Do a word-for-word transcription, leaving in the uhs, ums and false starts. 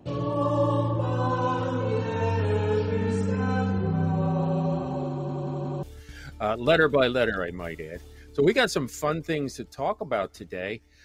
Uh, letter by letter, I might add. So we got some fun things to talk about today.